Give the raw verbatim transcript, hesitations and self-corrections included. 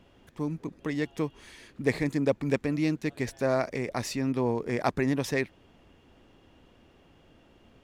un proyecto de gente independiente que está eh, haciendo, eh, aprendiendo a hacer